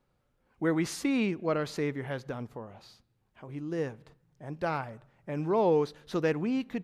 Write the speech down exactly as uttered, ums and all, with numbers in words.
where we see what our Savior has done for us, how he lived and died and rose so that we could